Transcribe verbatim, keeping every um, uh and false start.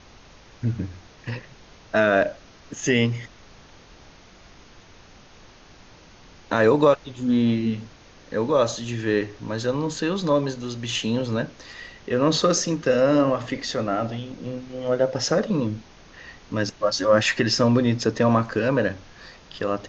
Ah, sim. Ah, eu gosto de. Eu gosto de ver, mas eu não sei os nomes dos bichinhos, né? Eu não sou assim tão aficionado em, em olhar passarinho, mas eu acho eu acho que eles são bonitos. Eu tenho uma câmera que ela